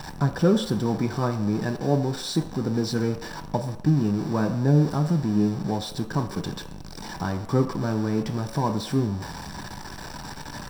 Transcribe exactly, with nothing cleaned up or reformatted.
I closed the door behind me and almost sick with the misery of a being where no other being was to comfort it, I groped my way to my father's room.